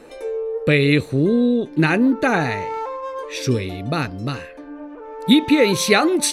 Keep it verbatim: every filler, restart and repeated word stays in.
北湖南带水漫漫，一片响起